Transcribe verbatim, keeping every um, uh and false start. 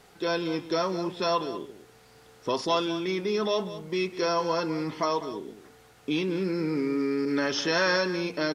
الكوثر فصل لربك وانحر إن شانئك